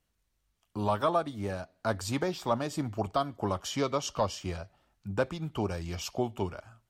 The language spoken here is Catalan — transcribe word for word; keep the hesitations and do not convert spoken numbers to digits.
La galeria exhibeix la més important col·lecció d'Escòcia de pintura i escultura.